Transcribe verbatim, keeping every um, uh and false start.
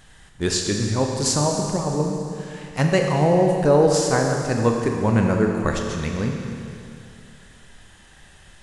This didn't help to solve the problem, and they all fell silent and looked at one another questioningly.